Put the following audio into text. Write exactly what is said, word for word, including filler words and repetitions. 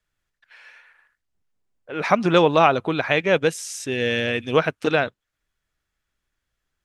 الحمد لله والله على كل حاجه، بس آه، ان الواحد طلع.